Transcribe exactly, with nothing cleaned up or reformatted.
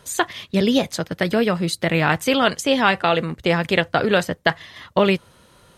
ja lietsoi tätä jojo-hysteriaa. Et silloin siihen aikaan oli, mun piti ihan kirjoittaa ylös, että oli